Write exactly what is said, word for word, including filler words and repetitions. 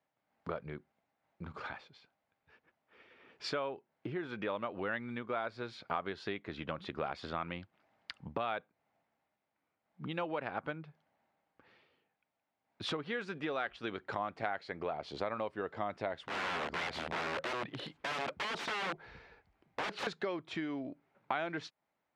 Got new, new glasses. So here's the deal. I'm not wearing the new glasses, obviously, because you don't see glasses on me. But you know what happened? So here's the deal, actually, with contacts and glasses. I don't know if you're a contacts wearer or a glasses wearer. And, he, and also, let's just go to, I understand